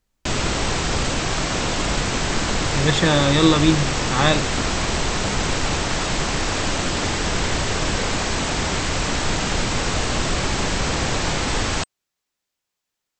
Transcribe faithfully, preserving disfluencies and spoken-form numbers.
يا باشا يلا بينا، تعال.